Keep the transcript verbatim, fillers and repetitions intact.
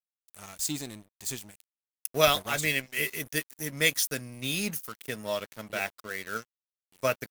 uh, season and decision making. Well, I mean, it, it it it makes the need for Kinlaw to come back greater, but the